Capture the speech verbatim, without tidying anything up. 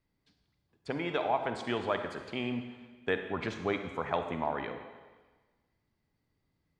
To me, the offense feels like it's a team that we're just waiting for healthy Mario.